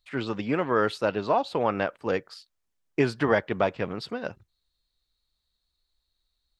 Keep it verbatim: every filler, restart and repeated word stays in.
Masters of the Universe, that is also on Netflix, is directed by Kevin Smith.